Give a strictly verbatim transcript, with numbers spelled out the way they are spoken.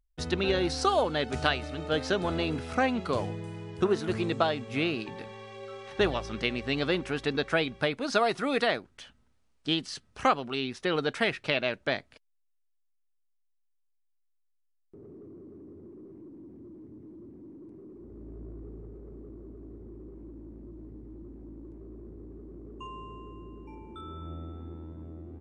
To me, I saw an advertisement by someone named Franco, who was looking to buy jade. There wasn't anything of interest in the trade papers, so I threw it out. It's probably still in the trash can out back.